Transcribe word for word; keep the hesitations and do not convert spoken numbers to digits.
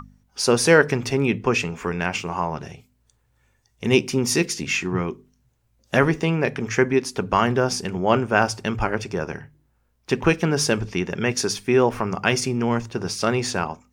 So Sarah continued pushing for a national holiday. In eighteen sixty, she wrote, "Everything that contributes to bind us in one vast empire together, to quicken the sympathy that makes us feel from the icy north to the sunny south,